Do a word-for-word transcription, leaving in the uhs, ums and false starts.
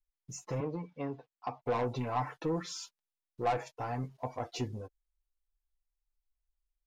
standing and applauding Arthur's lifetime of achievement.